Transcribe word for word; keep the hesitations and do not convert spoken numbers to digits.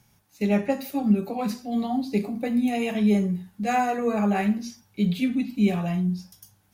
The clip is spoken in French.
C'est la plateforme de correspondance des compagnies aériennes Daallo Airlines et Djibouti Airlines.